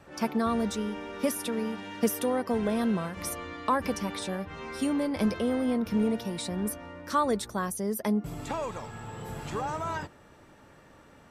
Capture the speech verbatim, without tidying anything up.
technology, history, historical landmarks, architecture, human and alien communications, college classes, and total drama